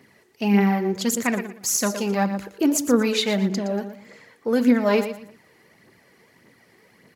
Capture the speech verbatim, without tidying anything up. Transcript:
and just kind of soaking up inspiration to live your life